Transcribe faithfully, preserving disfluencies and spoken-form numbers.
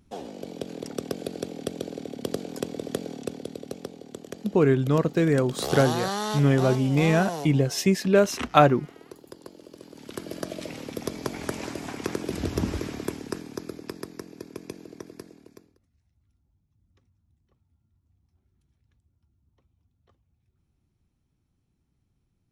Por el norte de Australia, Nueva Guinea y las islas Aru.